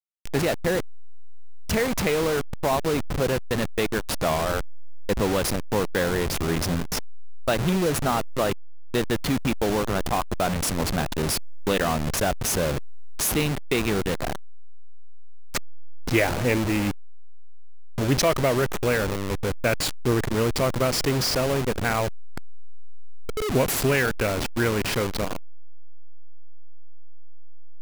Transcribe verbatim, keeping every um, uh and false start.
Because yeah, Terry, Terry Taylor probably could have been a bigger star if it wasn't for various reasons. But he was not like the, the two people we're going to talk about in singles matches later on in this episode. Sting figured it out. Yeah, and the when we talk about Ric Flair in a little bit, that's where we can really talk about Sting's selling and how what Flair does really shows off.